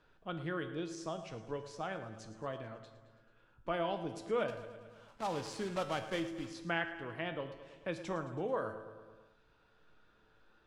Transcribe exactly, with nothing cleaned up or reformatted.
On hearing this, Sancho broke silence and cried out, "By all that's good, I'll as soon let my face be smacked or handled as turn Moor."